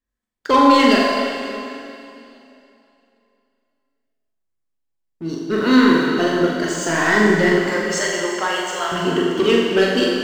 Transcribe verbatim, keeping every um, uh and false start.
勾面的，nih, mm -mm, paling berkesan dan gak bisa dilupain selama hidup. Jadi berarti